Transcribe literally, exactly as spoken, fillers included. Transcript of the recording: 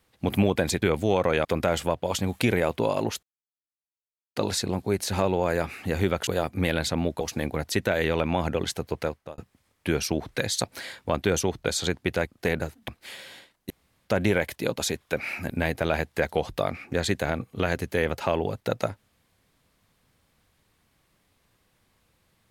Mutta muuten se työvuoroja on täysvapaus niin kuin kirjautua alustalle silloin, kun itse haluaa ja, ja hyväksyä ja mielensä mukaus, niin kuin, että sitä ei ole mahdollista toteuttaa työsuhteessa, vaan työsuhteessa sit pitää tehdä tai direktiota sitten näitä lähettejä kohtaan. Ja sitähän lähetit eivät halua tätä